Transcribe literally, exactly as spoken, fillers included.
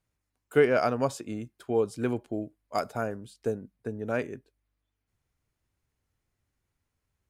greater animosity towards Liverpool at times than than United.